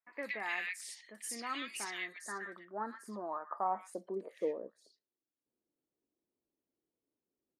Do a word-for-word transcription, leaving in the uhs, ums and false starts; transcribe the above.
After that, the tsunami siren sounded once more across the bleak shores.